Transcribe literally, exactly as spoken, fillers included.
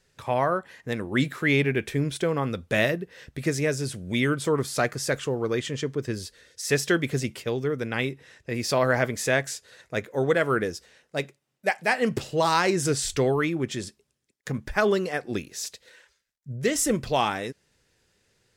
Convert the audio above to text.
car and then recreated a tombstone on the bed because he has this weird sort of psychosexual relationship with his sister because he killed her the night that he saw her having sex, like, or whatever it is. Like that, that implies a story which is compelling at least. This implies